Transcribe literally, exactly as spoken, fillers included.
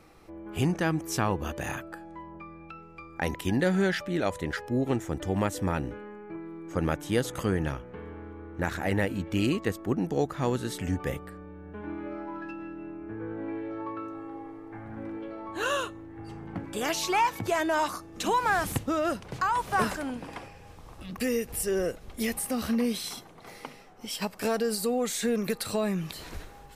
Hinterm Zauberberg. Ein Kinderhörspiel auf den Spuren von Thomas Mann von Matthias Kröner nach einer Idee des Buddenbrookhauses Lübeck. Der schläft ja noch. Thomas, aufwachen. Bitte, jetzt noch nicht. Ich habe gerade so schön geträumt.